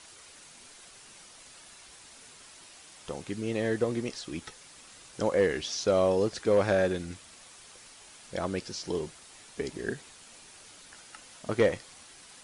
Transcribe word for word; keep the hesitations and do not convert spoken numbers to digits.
Don't give me an error. Don't give me sweet. No errors. So let's go ahead and yeah, I'll make this a little bigger. Okay.